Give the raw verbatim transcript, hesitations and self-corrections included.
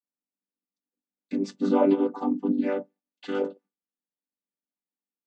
Insbesondere komponierte